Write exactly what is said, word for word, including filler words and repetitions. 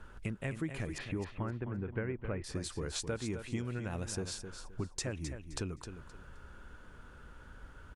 In every case, you'll find them in the very places where a study of human analysis would tell you to look.